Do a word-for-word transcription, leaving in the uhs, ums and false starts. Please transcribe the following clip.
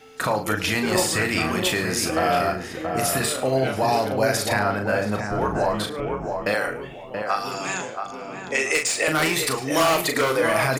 called Virginia City, which is uh, it's this old Wild West town in the in the boardwalks there. Uh, it, it's and I used to love to go there. It had